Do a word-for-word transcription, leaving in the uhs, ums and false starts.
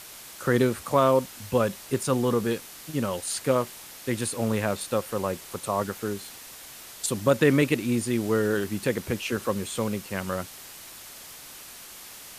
Creative Cloud, but it's a little bit, you know, scuffed. They just only have stuff for like photographers. So, but they make it easy where if you take a picture from your Sony camera,